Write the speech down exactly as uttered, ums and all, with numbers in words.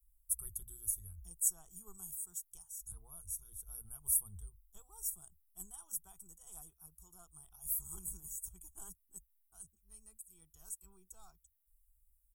It's great to do this again. It's uh, you were my first guest. I was, I, I, and that was fun too. It was fun, and that was back in the day. I, I pulled out my iPhone and I stuck it on, on right next to your desk, and we talked.